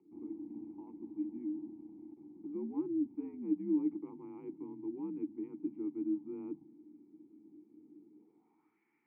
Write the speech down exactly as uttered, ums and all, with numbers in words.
could possibly do. The one thing I do like about my iPhone, the one advantage of it is that